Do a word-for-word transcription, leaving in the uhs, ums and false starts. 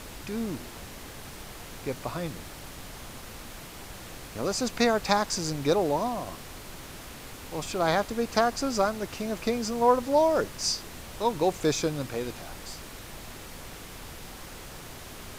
do get behind me. Now let's just pay our taxes and get along. Well, should I have to pay taxes? I'm the King of Kings and Lord of Lords. Well, go fishing and pay the tax.